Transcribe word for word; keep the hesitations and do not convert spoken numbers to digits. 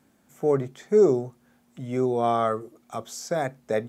forty-two, you are upset that